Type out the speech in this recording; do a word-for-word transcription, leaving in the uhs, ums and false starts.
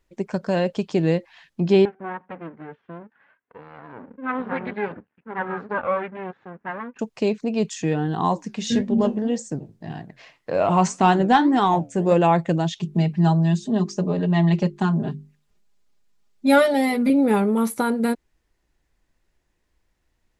kaka, kekiri, geyik muhabbet ediyorsun. Ee, Havuza gidiyoruz. Havuzda oynuyorsun falan. Çok keyifli geçiyor yani. Altı kişi bulabilirsin yani. Ee, hastaneden mi altı böyle arkadaş gitmeyi planlıyorsun yoksa böyle memleketten mi? Yani bilmiyorum hastaneden